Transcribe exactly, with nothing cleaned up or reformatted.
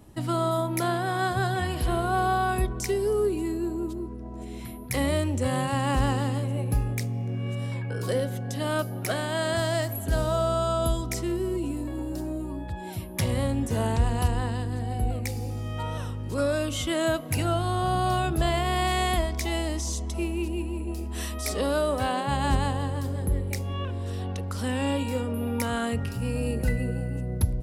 Give all my heart to you, and I lift up my soul to you, and I worship your majesty. So I declare you're my King.